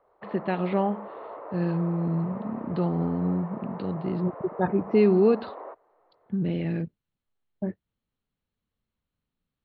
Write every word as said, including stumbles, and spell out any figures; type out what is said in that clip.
Cet argent, hem, dans dans des œuvres de charité ou autres, mais heu, ouais.